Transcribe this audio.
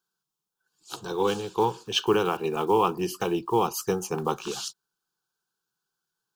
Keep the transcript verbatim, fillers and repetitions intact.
Dagoeneko eskuragarri dago aldizkariko azken zenbakia.